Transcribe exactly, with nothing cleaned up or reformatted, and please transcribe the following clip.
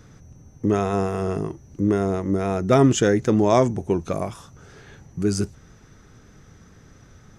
מה, מה, מהאדם שהיית מאוהב בו כל כך, וזה